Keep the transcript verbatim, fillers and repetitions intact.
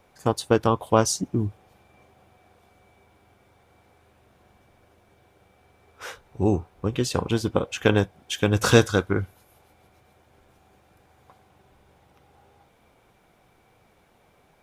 Quand tu vas être en Croatie ou... Oh, bonne question. Je sais pas. Je connais, je connais très très peu.